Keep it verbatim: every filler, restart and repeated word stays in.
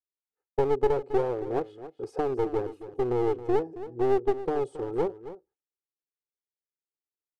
Onu bırak ya Ömer, sen de gel Umeyr diye buyurduktan sonra